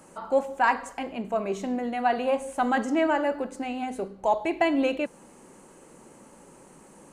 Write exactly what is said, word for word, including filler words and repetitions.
आपको facts and information मिलने वाली है, समझने वाला कुछ नहीं है। सो कॉपी पेन लेके